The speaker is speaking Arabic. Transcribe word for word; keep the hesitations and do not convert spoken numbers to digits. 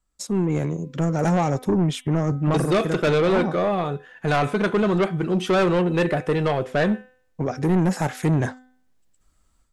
اصلا يعني بنقعد على القهوه على طول، مش بنقعد مره بالظبط، كده في خلي بالك، الاسبوع. اه احنا على فكره كل ما نروح بنقوم شويه ونرجع تاني نقعد، فاهم؟ وبعدين الناس عارفيننا.